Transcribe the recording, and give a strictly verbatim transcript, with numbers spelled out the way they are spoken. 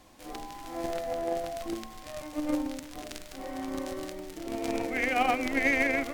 Ove a me